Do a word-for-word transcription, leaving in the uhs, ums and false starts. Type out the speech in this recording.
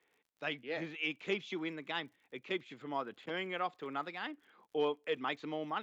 They yeah. Cause it keeps you in the game. It keeps you from either turning it off to another game, or it makes them more money.